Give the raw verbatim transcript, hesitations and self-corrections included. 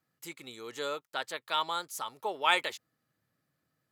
अर्थीक नियोजक ताच्या कामांत सामको वायट आशिल्लो.